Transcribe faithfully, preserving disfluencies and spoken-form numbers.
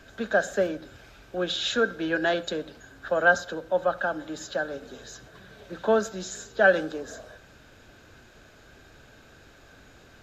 Speaker said we should be united for us to overcome these challenges, because these challenges